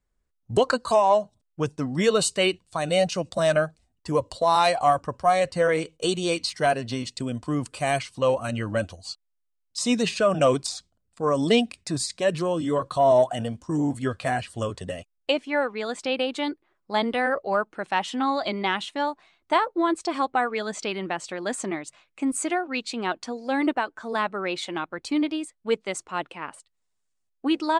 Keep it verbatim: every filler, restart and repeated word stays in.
Book a call with the Real Estate Financial Planner to apply our proprietary eighty-eight strategies to improve cash flow on your rentals. See the show notes for a link to schedule your call and improve your cash flow today. If you're a real estate agent, lender, or professional in Nashville that wants to help our real estate investor listeners, consider reaching out to learn about collaboration opportunities with this podcast. We'd love